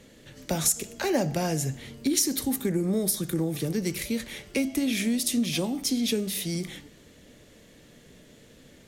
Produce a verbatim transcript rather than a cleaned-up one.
Parce qu'à la base, il se trouve que le monstre que l'on vient de décrire était juste une gentille jeune fille